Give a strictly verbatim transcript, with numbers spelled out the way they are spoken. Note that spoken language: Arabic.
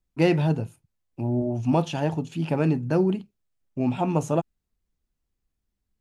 جايب هدف، وفي ماتش هياخد فيه كمان الدوري، ومحمد صلاح